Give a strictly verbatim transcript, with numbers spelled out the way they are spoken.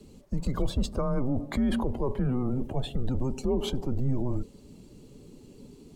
et qui consiste à invoquer ce qu'on pourrait appeler le, le principe de Butler, c'est-à-dire euh,